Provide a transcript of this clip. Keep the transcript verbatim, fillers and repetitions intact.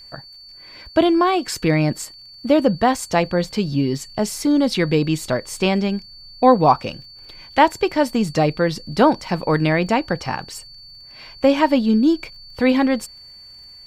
But in my experience, they're the best diapers to use as soon as your baby starts standing or walking. That's because these diapers don't have ordinary diaper tabs. They have a unique three hundred